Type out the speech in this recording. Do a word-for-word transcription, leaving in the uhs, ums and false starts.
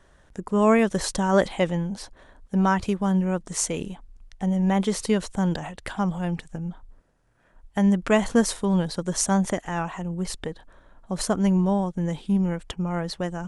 the glory of the starlit heavens, the mighty wonder of the sea, and the majesty of thunder had come home to them. And the breathless fullness of the sunset hour had whispered of something more than the humour of tomorrow's weather.